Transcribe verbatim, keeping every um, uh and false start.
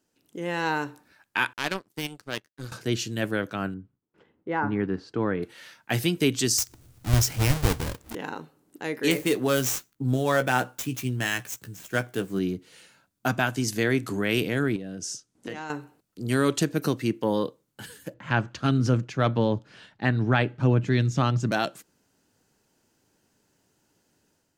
Yeah. I, I don't think like ugh, they should never have gone yeah. near this story. I think they just mishandled it. Yeah, I agree. If it was more about teaching Max constructively about these very gray areas that yeah. neurotypical people have tons of trouble and write poetry and songs about.